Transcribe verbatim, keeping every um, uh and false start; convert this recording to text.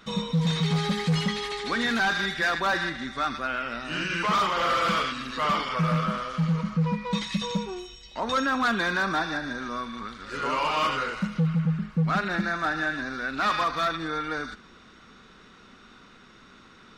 onye na-adị ike agbaji ji fankwara ọ bụ na nwanne na manya n'ele ọgụ nwanne na manya n'ele na-agbafa n'ole